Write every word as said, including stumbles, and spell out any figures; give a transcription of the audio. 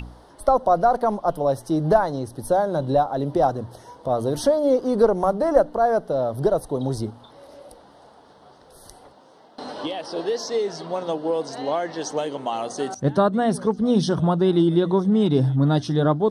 стал подарком от властей Дании специально для Олимпиады. По завершении игр модель отправят в городской музей. Это одна из крупнейших моделей Лего в мире. Мы начали работать